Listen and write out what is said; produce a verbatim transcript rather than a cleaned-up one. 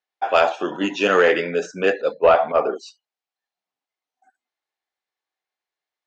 backlash for regenerating this myth of black mothers.